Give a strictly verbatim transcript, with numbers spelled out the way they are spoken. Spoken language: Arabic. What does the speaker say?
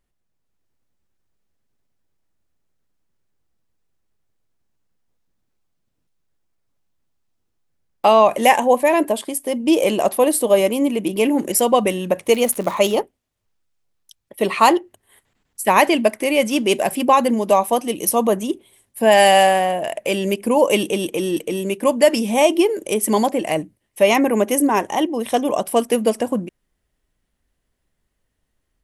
اه لا، هو فعلا تشخيص طبي. الاطفال الصغيرين اللي بيجي لهم اصابه بالبكتيريا السباحيه في الحلق، ساعات البكتيريا دي بيبقى في بعض المضاعفات للاصابه دي. فالميكرو ال ال ال الميكروب ده بيهاجم صمامات القلب، فيعمل روماتيزم على القلب ويخلوا الاطفال تفضل تاخد